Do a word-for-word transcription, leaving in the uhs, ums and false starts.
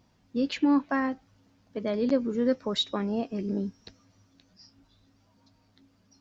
یک ماه بعد به دلیل وجود پشتوانه علمی